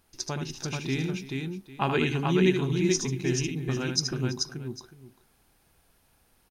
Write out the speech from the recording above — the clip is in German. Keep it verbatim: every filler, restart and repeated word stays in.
zwar nicht verstehen, verstehen aber ihre Mimik und Gestik berieten bereits genug.